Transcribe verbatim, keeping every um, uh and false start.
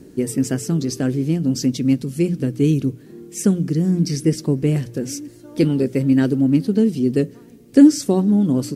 e a sensação de estar vivendo um sentimento verdadeiro são grandes descobertas que, num determinado momento da vida, transformam o nosso